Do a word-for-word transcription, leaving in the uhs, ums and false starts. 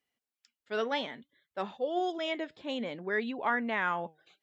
for the land. The whole land of Canaan, where you are now,